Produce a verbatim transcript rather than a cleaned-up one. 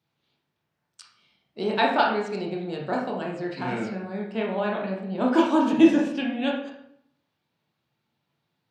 I thought he was going to give me a breathalyzer test. Yeah. And I'm like, okay, well, I don't have any alcohol in my system, you know?